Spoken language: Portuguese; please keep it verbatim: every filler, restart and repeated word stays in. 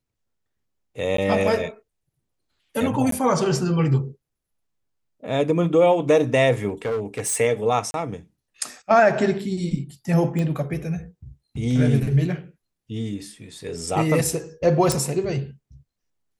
Rapaz, eu É nunca ouvi bom. falar sobre esse Demolidor. É, Demolidor é o Daredevil, que é o que é cego lá, sabe? Ah, é aquele que, que tem a roupinha do capeta, né? Que ela é E vermelha. isso, isso, E exatamente. essa, é boa essa série, velho.